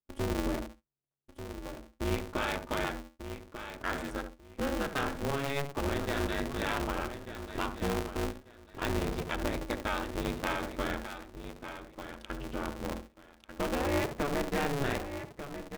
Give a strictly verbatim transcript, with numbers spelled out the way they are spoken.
due, due, iko eko ya, azịza, nnata onye kọmedian Naịjirịa mara maka okwu a na-eji akpa nkịta n'iko akọ ya, ajụjụ abụọ. Kedu onye kọmedian Naịjirịa